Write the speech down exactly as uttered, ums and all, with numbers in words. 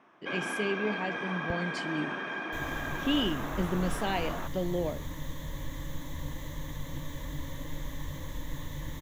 A Savior has been born to you. He is the Messiah, the Lord.